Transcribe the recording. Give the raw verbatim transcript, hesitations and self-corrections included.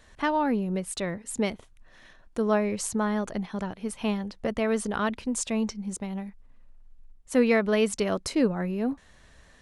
"How are you, Mister Smith?" The lawyer smiled and held out his hand, but there was an odd constraint in his manner. "So you're a Blaisdell, too, are you?"